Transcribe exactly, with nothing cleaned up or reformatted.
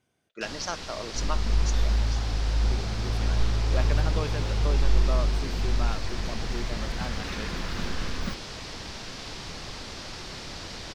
Kyllä ne saattaa olla se mahdollista. Ja ehkä tähän toisen, toisen tota, syksyyn mä tykkään, että N X